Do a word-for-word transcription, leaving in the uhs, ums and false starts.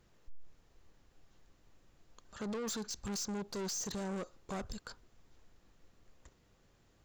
продолжить просмотр сериала папик